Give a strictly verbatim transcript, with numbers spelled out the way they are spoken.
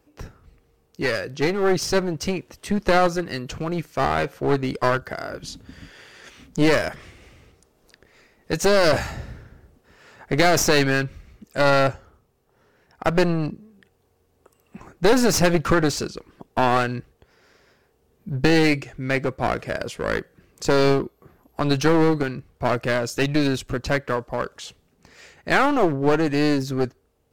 Yeah, January seventeenth, two thousand twenty-five for the archives. Yeah. It's a... Uh, I gotta say, man, uh, I've been... There's this heavy criticism on big mega podcasts, right? So, on the Joe Rogan podcast, they do this Protect Our Parks. And I don't know what it is with